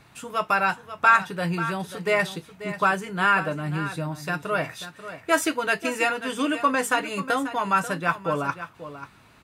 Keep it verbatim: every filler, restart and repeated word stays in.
chuva para parte da região sudeste e quase nada na região centro-oeste. E a segunda quinzena de julho começaria então com a massa de ar polar